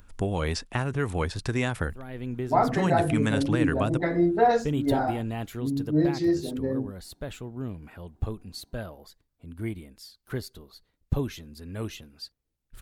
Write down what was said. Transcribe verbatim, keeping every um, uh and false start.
Boys added their voices to the effort. Thriving business joined a few minutes later by the... Benny took the Unnaturals to the back of the store where a special room held potent spells, ingredients, crystals, potions, and notions.